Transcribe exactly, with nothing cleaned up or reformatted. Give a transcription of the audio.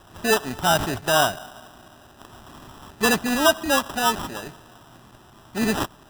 certain type of day. But if you look more closely, you